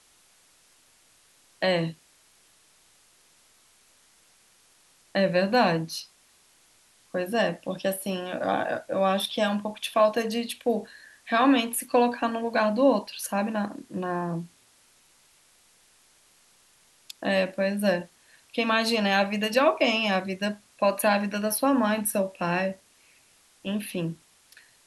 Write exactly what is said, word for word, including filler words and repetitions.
É, é verdade. Pois é, porque assim, eu, eu acho que é um pouco de falta de, tipo, realmente se colocar no lugar do outro, sabe? Na, na... É, pois é. Porque imagina, é a vida de alguém, é a vida, pode ser a vida da sua mãe, do seu pai, enfim.